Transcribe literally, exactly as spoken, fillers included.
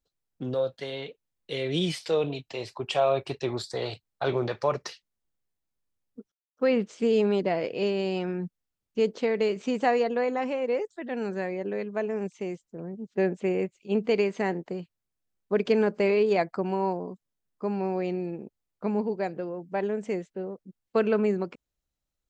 No te he visto ni te he escuchado de que te guste algún deporte. Pues sí, mira, em, qué chévere. Sí sabía lo del ajedrez, pero no sabía lo del baloncesto. Entonces, interesante, porque no te veía como, como en, como jugando baloncesto, por lo mismo